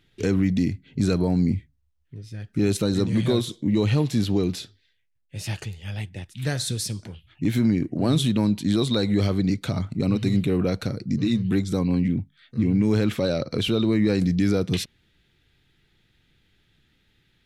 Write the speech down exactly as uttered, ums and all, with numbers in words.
every day is about me. Exactly. Yes, that's because health. Your health is wealth. Exactly. I like that. That's so simple. You feel me? Once you don't, it's just like you're having a car. You're not mm-hmm. taking care of that car. The day mm-hmm. it breaks down on you, mm-hmm. you know hellfire, especially when you are in the desert or something.